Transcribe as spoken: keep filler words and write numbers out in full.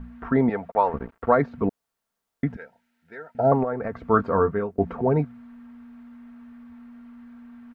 premium quality, priced below retail. Their online experts are available twenty